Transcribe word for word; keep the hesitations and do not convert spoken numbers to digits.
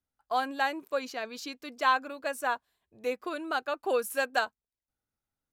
Online पयशांविशीं तूं जागरूक आसा देखून म्हाका खोस जाता.